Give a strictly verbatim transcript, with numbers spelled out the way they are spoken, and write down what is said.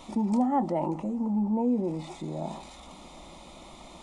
Je moet nadenken, je moet niet mee willen sturen.